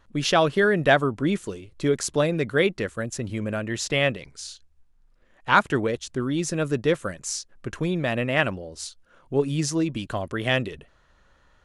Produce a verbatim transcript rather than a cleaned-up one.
we shall here endeavor briefly to explain the great difference in human understandings, after which the reason of the difference between men and animals will easily be comprehended.